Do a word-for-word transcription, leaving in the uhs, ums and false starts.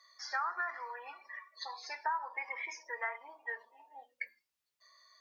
Xiang Halloween s'en sépare au bénéfice de la ligne de Mimik.